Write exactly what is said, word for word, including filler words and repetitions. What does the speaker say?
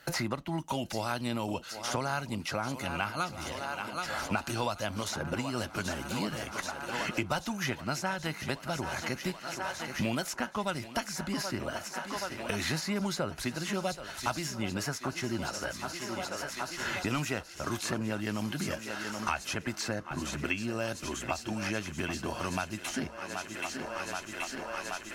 si vrtulkou poháněnou solárním článkem na hlavě, na pihovatém nose brýle plné dírek i batůžek na zádech ve tvaru rakety mu nadskakovali tak zběsile, že si je musel přidržovat, aby z nich neseskočili na zem. Jenomže ruce měl jenom dvě a čepice plus brýle plus batůžek byly dohromady tři.